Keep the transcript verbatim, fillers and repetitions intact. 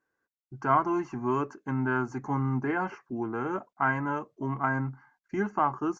Dadurch wird in der Sekundärspule eine um ein Vielfaches